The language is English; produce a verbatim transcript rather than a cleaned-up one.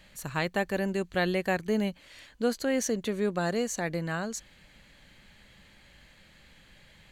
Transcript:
ਸਹਾਇਤਾ ਕਰਨ ਦੇ ਉਪਰਾਲੇ ਕਰਦੇ ਨੇ। ਦੋਸਤੋ, ਇਸ ਇੰਟਰਵਿਊ ਬਾਰੇ ਸਾਡੇ ਨਾਲ